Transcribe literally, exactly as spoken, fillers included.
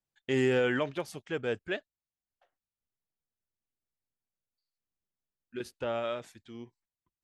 Et euh, l'ambiance au club, elle te plaît? Le staff et tout.